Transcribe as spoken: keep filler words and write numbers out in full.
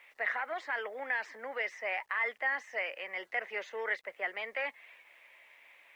Despejados, algunas nubes eh, altas eh, en el tercio sur especialmente.